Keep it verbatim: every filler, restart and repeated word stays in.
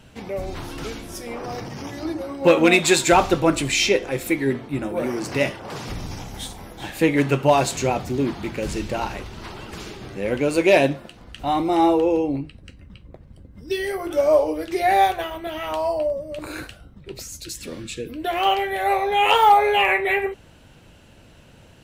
No, didn't seem like you really knew. But when he just dropped a bunch of shit, I figured, you know, right. he was dead. I figured the boss dropped loot because it died. There it goes again. On my own. There we go again on my own. Oops, just throwing shit. No, no, no, no, no, no.